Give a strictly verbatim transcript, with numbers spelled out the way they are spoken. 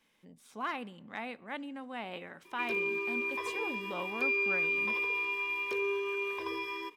sliding, right? Running away or fighting. And it's your lower brain